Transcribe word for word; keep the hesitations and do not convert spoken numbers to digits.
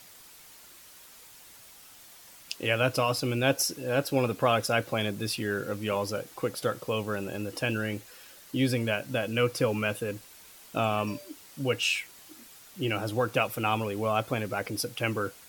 Yeah, that's awesome, and that's that's one of the products I planted this year of y'all's, that Quick Start Clover and the, and the ten ring, using that that no-till method, um, which you know has worked out phenomenally well. I planted back in September,